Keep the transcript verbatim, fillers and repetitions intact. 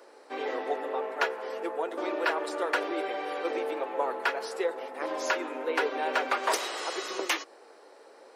Woke up my breath and wondering when I would start breathing or leaving a mark when I stare at the ceiling late at night. I've been doing this